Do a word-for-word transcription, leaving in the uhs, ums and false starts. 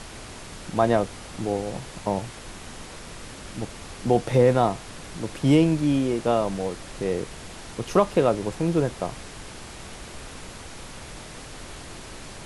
만약 뭐 어 뭐 뭐 배나 뭐 비행기가 뭐 이렇게 뭐 추락해가지고 생존했다.